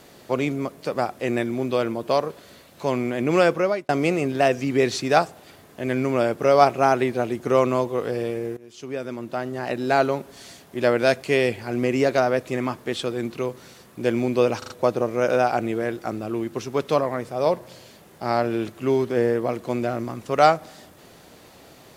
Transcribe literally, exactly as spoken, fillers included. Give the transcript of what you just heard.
en el mundo del motor, con el número de pruebas y también en la diversidad en el número de pruebas, rally, rally crono, eh, subidas de montaña, slalom, y la verdad es que Almería cada vez tiene más peso dentro del mundo de las cuatro ruedas a nivel andaluz. Y por supuesto al organizador, al Club de Balcón de Almanzora,